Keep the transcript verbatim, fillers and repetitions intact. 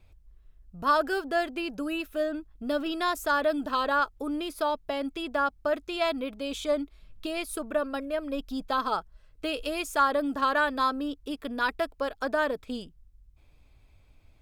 भागवदर दी दूई फिल्म नवीना सारंगधारा उन्नी सौ पैंत्ती दा परतियै निर्देशन के. सुब्रमण्यम ने कीता हा ते एह् सारंगधारा नामी इक नाटक पर अधारत ही।